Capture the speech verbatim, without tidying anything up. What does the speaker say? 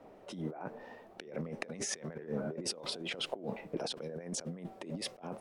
attiva per mettere insieme le, le risorse di ciascuno. La sovrintendenza mette gli spazi